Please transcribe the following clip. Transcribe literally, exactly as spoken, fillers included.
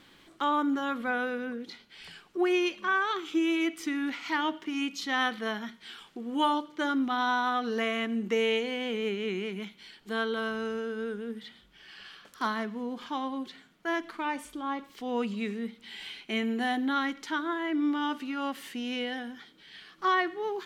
On the road, we are here to help each other walk the mile and bear the load. I will hold the Christ light for you in the night time of your fear. I will